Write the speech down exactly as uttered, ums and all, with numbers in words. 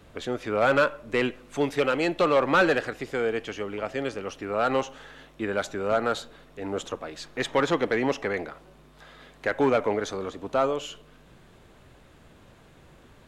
presión ciudadana del funcionamiento normal del ejercicio de derechos y obligaciones de los ciudadanos y de las ciudadanas en nuestro país. Es por eso que pedimos que venga, que acuda al Congreso de los Diputados,